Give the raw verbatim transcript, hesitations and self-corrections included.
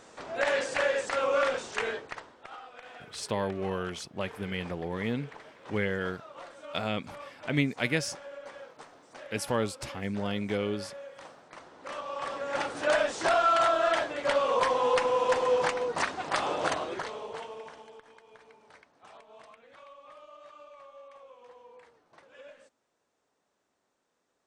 Star Wars like The Mandalorian, where, um, I mean, I guess as far as timeline goes,